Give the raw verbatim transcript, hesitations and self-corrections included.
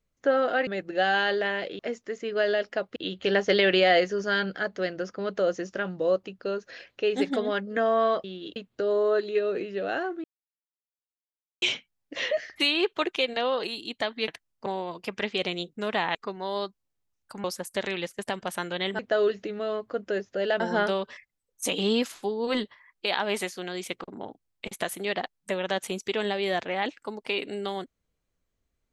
Todo Met Gala y este es igual al Capi y que las celebridades usan atuendos como todos estrambóticos, que dice Ujú. como no y Pitolio y yo, ah, mi- Sí, ¿por qué no? Y, y también como que prefieren ignorar como, como cosas terribles que están pasando en el ahorita último con todo esto de la Ajá. mundo. Sí, full. Eh, a veces uno dice como, esta señora de verdad se inspiró en la vida real, como que no,